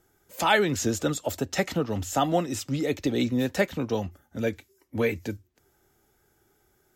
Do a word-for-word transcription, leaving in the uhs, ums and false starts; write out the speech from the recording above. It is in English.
firing systems of the Technodrome. Someone is reactivating the Technodrome. And like, wait, the